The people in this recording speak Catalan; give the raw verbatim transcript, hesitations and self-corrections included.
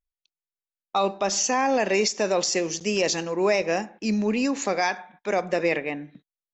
El passà la resta dels seus dies a Noruega i morí ofegat prop de Bergen.